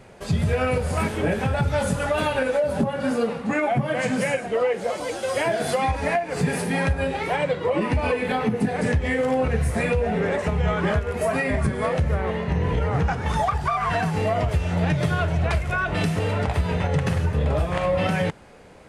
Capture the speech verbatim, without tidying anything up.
She does. And I'm not messing around. And those punches are real punches. That's strong. She's feeling it. Even though you got protective gear on, it's still sting to it. Take him up, take him up. All right.